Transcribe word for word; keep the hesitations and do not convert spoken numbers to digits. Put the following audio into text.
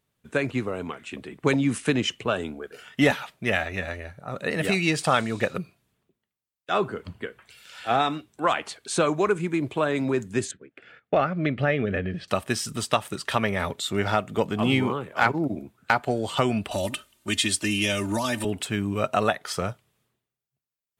Thank you very much indeed. When you've finished playing with it. Yeah, yeah, yeah, yeah. In a yeah. few years' time, you'll get them. Oh, good, good. Um, right, so what have you been playing with this week? Well, I haven't been playing with any of this stuff. This is the stuff that's coming out. So we've had got the oh, new right. Apple, Apple HomePod, which is the uh, rival to uh, Alexa.